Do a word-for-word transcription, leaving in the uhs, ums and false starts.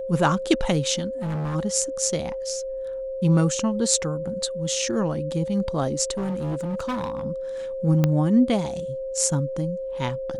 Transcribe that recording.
With occupation and a modest success, emotional disturbance was surely giving place to an even calm when one day something happened.